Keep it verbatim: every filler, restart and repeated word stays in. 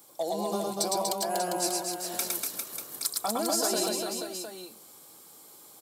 on the dot, and I'm going to say